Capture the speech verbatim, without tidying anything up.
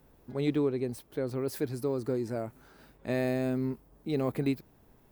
When you do it against players who are as fit as those guys are, um, you know, it can lead